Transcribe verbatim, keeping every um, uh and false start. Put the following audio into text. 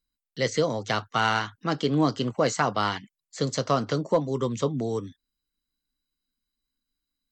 และเสือออกจากป่ามากินงัวกินควายชาวบ้านซึ่งสะท้อนถึงความอุดมสมบูรณ์